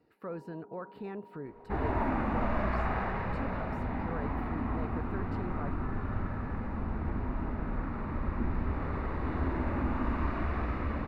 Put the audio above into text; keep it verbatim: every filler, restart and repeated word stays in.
frozen or canned fruit to make fruit rollers. Two cups of pureed fruit make a thirteen by